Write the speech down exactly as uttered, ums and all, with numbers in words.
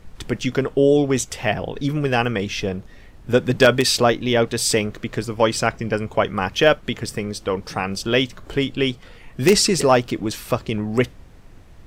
but you can always tell, even with animation, that the dub is slightly out of sync because the voice acting doesn't quite match up, because things don't translate completely. This is like it was fucking written